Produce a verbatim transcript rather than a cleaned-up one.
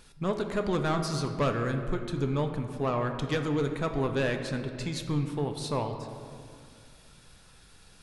Melt a couple of ounces of butter and put to the milk and flour together with a couple of eggs and a teaspoonful of salt.